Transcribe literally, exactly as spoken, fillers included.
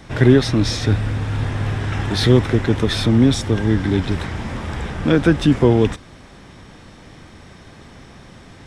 окрестности. То есть вот как это все место выглядит. Ну это типа вот